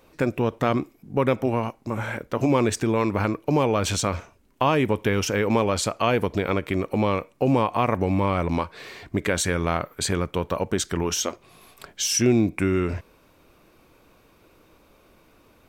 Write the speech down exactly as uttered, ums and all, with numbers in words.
Sitten tuota, voidaan puhua, että humanistilla on vähän omanlaisensa aivot, ja jos ei omanlaisessa aivot, niin ainakin oma, oma arvomaailma, mikä siellä, siellä tuota opiskeluissa syntyy.